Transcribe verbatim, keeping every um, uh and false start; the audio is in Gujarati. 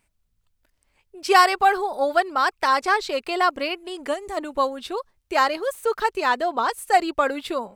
જ્યારે પણ હું ઓવનમાં તાજા શેકેલા બ્રેડની ગંધ અનુભવું છું, ત્યારે હું સુખદ યાદોમાં સરી પડું છું.